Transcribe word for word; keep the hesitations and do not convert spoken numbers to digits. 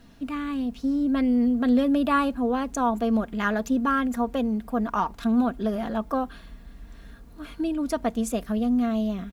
ไม่ได้พี่มันมันเลื่อนไม่ได้เพราะว่าจองไปหมดแล้วแล้วที่บ้านเขาเป็นคนออกทั้งหมดเลยแล้วก็ไม่รู้จะปฏิเสธเขายังไงอ่ะ